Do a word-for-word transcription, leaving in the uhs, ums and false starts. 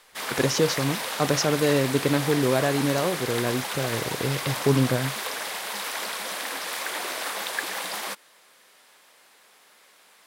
precioso, ¿no? A pesar de, de que no es un lugar adinerado, pero la vista es, es única.